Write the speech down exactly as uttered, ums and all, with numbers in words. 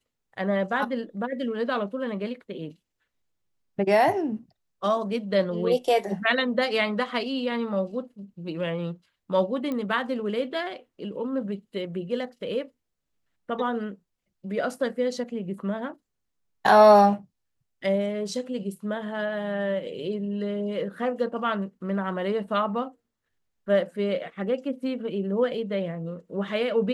انا بعد ال... بعد الولاده على طول انا جالي اكتئاب. بجد؟ اه جدا و... ليه كده؟ وفعلا ده يعني ده حقيقي يعني موجود، يعني موجود ان بعد الولاده الام بت... بيجي لها اكتئاب طبعا، بيأثر فيها شكل جسمها. اه. آه شكل جسمها، ال- الخارجه طبعا من عمليه صعبه، ففي حاجات كتير اللي هو ايه ده يعني، وحياه